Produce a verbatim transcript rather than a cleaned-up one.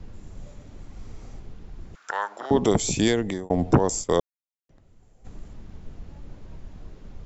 погода в сергиевом посаде